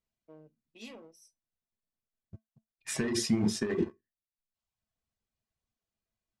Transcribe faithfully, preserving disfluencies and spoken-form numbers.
BIOS? Sei sim, sei.